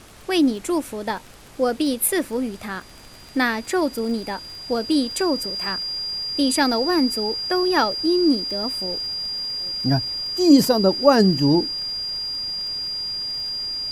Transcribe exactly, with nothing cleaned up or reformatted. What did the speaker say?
为你祝福的，我必赐福于他；那咒诅你的，我必咒诅他。地上的万族都要因你得福。你看，地上的万族